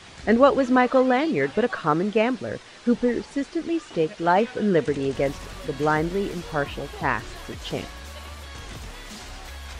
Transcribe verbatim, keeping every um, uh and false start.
And what was Michael Lanyard but a common gambler who persistently staked life and liberty against the blindly impartial tasks of chance?